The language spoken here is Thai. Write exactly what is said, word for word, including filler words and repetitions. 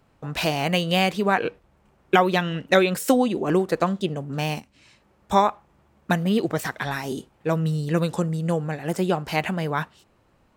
แพ้ในแง่ที่ว่าเรายังเรายังสู้อยู่ว่าลูกจะต้องกินนมแม่เพราะมันไม่มีอุปสรรคอะไรเรามีเราเป็นคนมีนมมาแล้วเราจะยอมแพ้ทำไมวะ